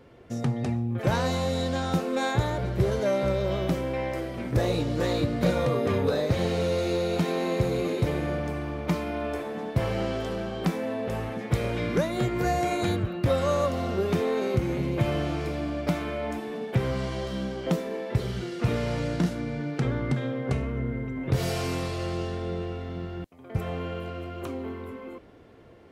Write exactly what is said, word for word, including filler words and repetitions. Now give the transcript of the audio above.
Crying on my pillow, rain, rain, go away. Rain, rain, go away.